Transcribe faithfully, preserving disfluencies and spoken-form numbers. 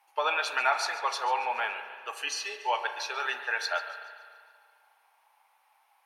Poden esmenar-se en qualsevol moment, d'ofici o a petició de l'interessat.